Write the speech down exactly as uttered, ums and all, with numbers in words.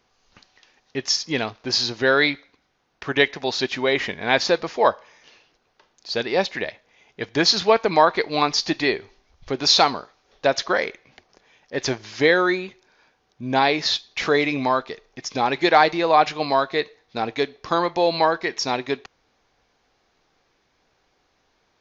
it's, you know, this is a very predictable situation. And I've said before, said it yesterday, if this is what the market wants to do for the summer, that's great. It's a very nice trading market. It's not a good ideological market, not a good perma bull market, it's not a good